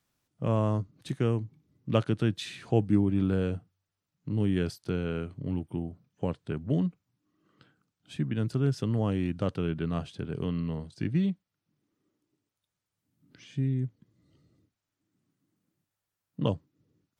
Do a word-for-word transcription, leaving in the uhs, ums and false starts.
Uh, ci că dacă treci hobby-urile, nu este un lucru foarte bun și, bineînțeles, să nu ai datele de naștere în C V și... No.